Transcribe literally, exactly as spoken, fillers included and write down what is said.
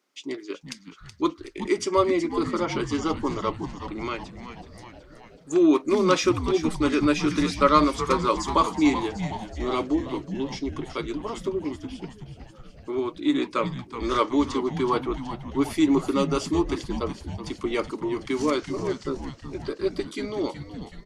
Нельзя. Вот этим Америка хороша, здесь законы работают, понимаете? Вот, ну, насчет клубов, насчет ресторанов сказал, с похмелья на работу лучше не приходить, просто выпить и все. Вот, или там на работе выпивать. Вот вы в фильмах иногда смотрите, там типа якобы выпивают, но это, это, это кино.